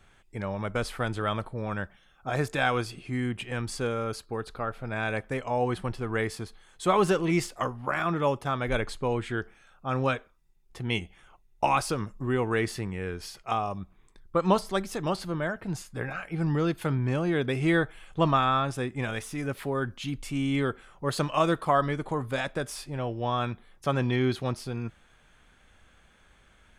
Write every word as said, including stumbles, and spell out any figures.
you know, one of my best friends around the corner. Uh, his dad was a huge IMSA sports car fanatic. They always went to the races. So I was at least around it all the time. I got exposure on what, to me, awesome real racing is. Um, but most, like you said, most of Americans, they're not even really familiar. They hear Le Mans, they, you know, they see the Ford G T or, or some other car, maybe the Corvette that's, you know, won. It's on the news once in